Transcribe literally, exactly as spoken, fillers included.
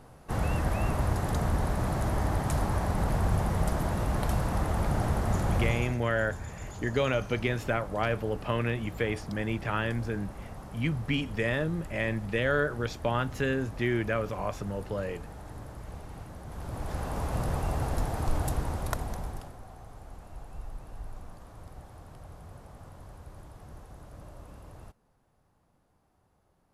Game where you're going up against that rival opponent you faced many times and you beat them and their responses, dude, that was awesome. Well played.